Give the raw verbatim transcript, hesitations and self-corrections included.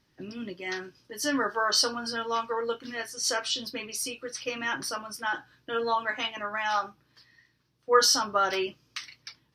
The moon again. It's in reverse. Someone's no longer looking at deceptions. Maybe secrets came out and someone's not no longer hanging around for somebody.